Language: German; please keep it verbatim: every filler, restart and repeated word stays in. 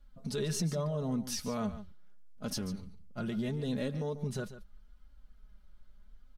zu essen gegangen und es war also eine Legende in Edmonton. Seit